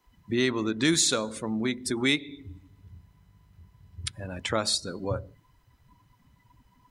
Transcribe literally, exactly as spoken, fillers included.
be able to do so from week to week. And I trust that what